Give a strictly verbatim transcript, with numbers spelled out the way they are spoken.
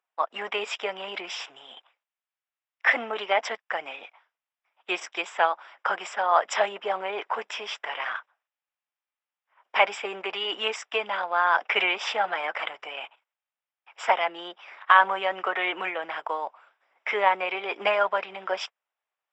유대지경에 이르시니 큰 무리가 좇거늘 예수께서 거기서 저희 병을 고치시더라. 바리새인들이 예수께 나와 그를 시험하여 가로되 사람이 아무 연고를 물론하고 그 아내를 내어버리는 것이